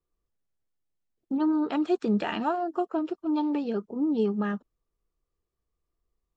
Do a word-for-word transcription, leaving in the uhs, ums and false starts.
Nhưng em thấy tình trạng đó có con chức hôn nhân bây giờ cũng nhiều mà.